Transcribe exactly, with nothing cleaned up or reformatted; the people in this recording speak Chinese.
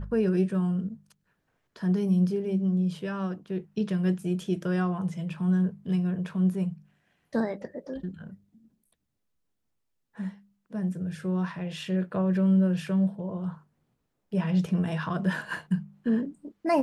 会有一种团队凝聚力，你需要就一整个集体都要往前冲的那个人冲劲。对对对，是的，哎，不管怎么说，还是高中的生活也还是挺美好的。嗯，那